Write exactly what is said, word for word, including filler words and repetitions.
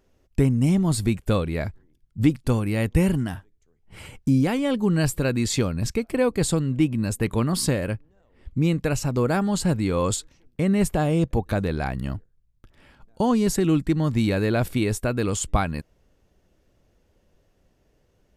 tenemos victoria, victoria eterna. Y hay algunas tradiciones que creo que son dignas de conocer mientras adoramos a Dios en esta época del año. Hoy es el último día de la fiesta de los panes.